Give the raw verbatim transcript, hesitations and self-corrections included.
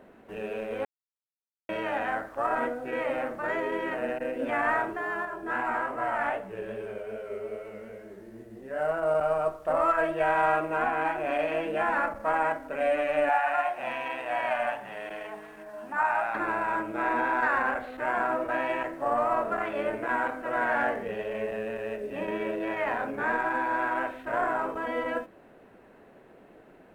хоть бы я на воде, то я на я патре, на шалековой на траве, на шалековой.